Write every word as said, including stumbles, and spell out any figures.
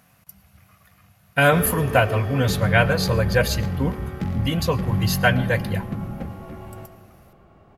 Ha enfrontat algunes vegades a l'exèrcit turc dins el Kurdistan iraquià.